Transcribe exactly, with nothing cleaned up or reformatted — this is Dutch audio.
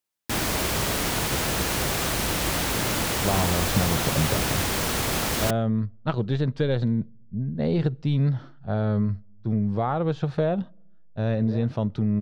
Lava sneller te ontdekken. Um, nou goed, dus in twintig negentien, um, toen waren we zover. Uh, in de zin van toen